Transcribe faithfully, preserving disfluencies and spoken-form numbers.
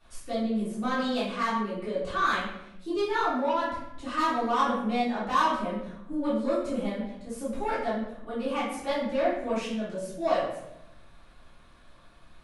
spending his money and having a good time, he did not want to have a lot of men about him who would look to him to support them when they had spent their portion of the spoils.